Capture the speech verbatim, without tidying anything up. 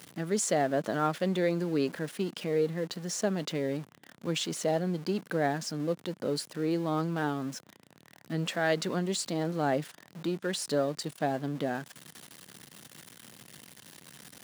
Every Sabbath, and often during the week, her feet carried her to the cemetery, where she sat in the deep grass and looked at those three long mounds, and tried to understand life, deeper still to fathom death.